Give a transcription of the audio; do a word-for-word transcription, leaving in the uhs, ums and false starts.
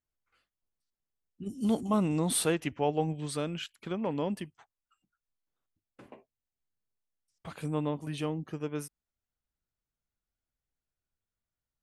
Não- mano, não sei, tipo, ao longo dos anos, querendo ou não, tipo, pá, querendo ou não, a religião cada vez.